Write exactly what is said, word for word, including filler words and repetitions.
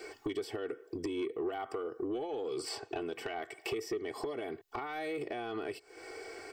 We just heard the rapper Woz and the track Que Se Mejoren. I am a